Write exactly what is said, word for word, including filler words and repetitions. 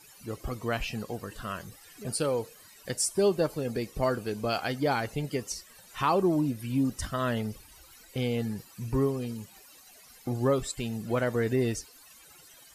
your progression over time. Yeah. And so it's still definitely a big part of it. But I, yeah, I think it's how do we view time in brewing, roasting, whatever it is,